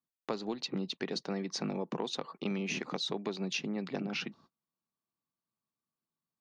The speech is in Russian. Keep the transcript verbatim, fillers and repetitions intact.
Позвольте мне теперь остановиться на вопросах, имеющих особое значение для нашей